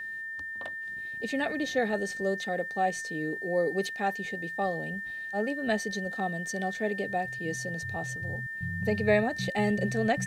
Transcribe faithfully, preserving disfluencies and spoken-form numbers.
If you're not really sure how this flowchart applies to you, or which path you should be following, I'll leave a message in the comments and I'll try to get back to you as soon as possible. Thank you very much, and until next time.